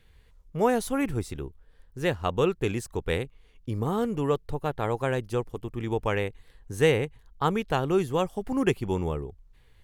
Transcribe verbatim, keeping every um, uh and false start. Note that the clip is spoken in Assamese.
মই আচৰিত হৈছিলো যে হাবল টেলিস্ক'পে ইমান দূৰত থকা তাৰকাৰাজ্যৰ ফটো তুলিব পাৰে যে আমি তালৈ যোৱাৰ সপোনো দেখিব নোৱাৰোঁ!